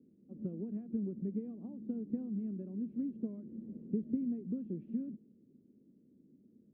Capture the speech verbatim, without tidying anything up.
So what happened with Miguel, also telling him that on this restart, his teammate Buescher should